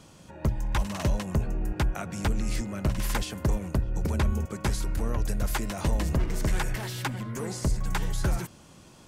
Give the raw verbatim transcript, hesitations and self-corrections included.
On my own, I be only human, I be flesh and bone. But when I'm up against the world, then I feel at home. It's good, you know,